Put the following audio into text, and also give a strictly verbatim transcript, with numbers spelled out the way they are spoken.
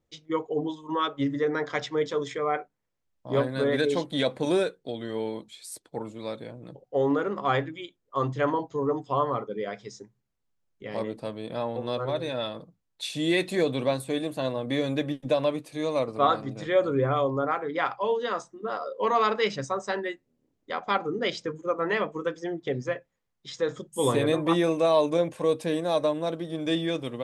yok omuz vurma, birbirlerinden kaçmaya çalışıyorlar. Yok Aynen. Bir böyle de değişik. çok yapılı oluyor o sporcular yani. Onların ayrı bir antrenman programı falan vardır ya kesin. Tabii Yani tabii. Ya onlar onlar var ya, çiğ et yiyordur, ben söyleyeyim sana lan. Bir önde bir dana bitiriyorlardır falan bence. bitiriyordur ya onlar harbi. Ya olacağı aslında oralarda yaşasan sen de yapardın da işte burada da ne var? Burada bizim ülkemize işte futbol oynadın. Senin bir yılda aldığın proteini adamlar bir günde yiyordur.